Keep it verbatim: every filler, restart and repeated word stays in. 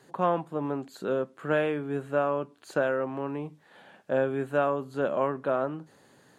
compliments, uh, pray without ceremony, uh, without the organ.